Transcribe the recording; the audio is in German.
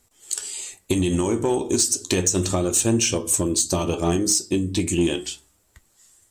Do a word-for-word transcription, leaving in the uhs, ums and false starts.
In den Neubau ist der zentrale Fanshop von Stade Reims integriert.